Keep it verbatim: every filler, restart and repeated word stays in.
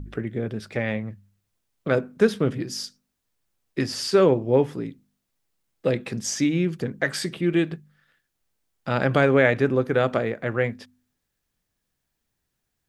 pretty good as Kang. Uh, this movie is is so woefully like conceived and executed. Uh, and by the way, I did look it up. I, I ranked